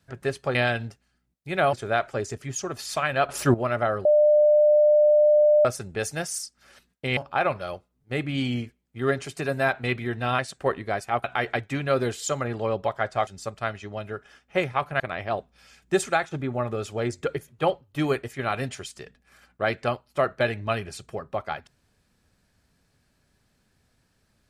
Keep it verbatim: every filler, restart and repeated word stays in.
at this place, and, you know, to that place, if you sort of sign up through one of our us in business, and I don't know, maybe you're interested in that, maybe you're not. I support you guys. How I, I do know there's so many loyal Buckeye Talks, and sometimes you wonder, hey, how can I, can I help? This would actually be one of those ways. If, don't do it if you're not interested, right? Don't start betting money to support Buckeye.